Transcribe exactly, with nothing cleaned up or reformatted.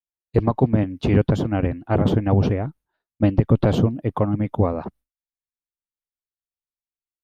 Emakumeen txirotasunaren arrazoi nagusia mendekotasun ekonomikoa da.